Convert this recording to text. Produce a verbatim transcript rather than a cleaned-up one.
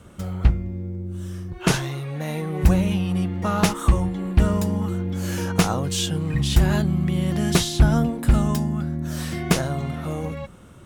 还没为你把红豆熬成缠绵的伤口，然后